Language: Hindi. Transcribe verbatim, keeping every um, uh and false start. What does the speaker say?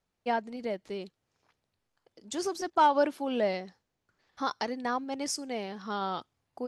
याद नहीं रहते। जो सबसे पावरफुल है। हाँ, अरे नाम मैंने सुने हैं, हाँ।